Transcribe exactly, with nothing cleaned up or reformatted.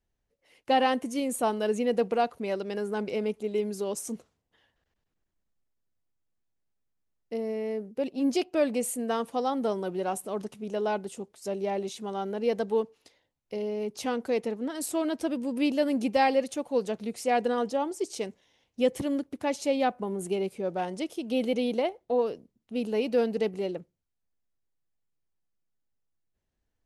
Garantici insanlarız. Yine de bırakmayalım. En azından bir emekliliğimiz olsun. Ee, böyle İncek bölgesinden falan da alınabilir aslında. Oradaki villalar da çok güzel yerleşim alanları ya da bu e, Çankaya tarafından. E, sonra tabii bu villanın giderleri çok olacak. Lüks yerden alacağımız için yatırımlık birkaç şey yapmamız gerekiyor bence ki geliriyle o villayı döndürebilelim.